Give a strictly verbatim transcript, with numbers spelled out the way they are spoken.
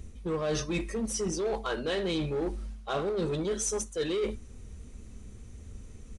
Il n'aura joué qu'une saison à Nanaimo avant de venir s'installer